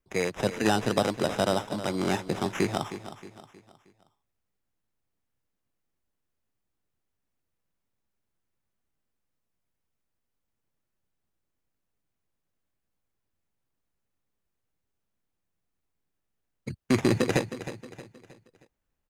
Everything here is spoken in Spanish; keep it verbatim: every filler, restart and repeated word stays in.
que ser freelancer va a reemplazar a las compañías que son fijas.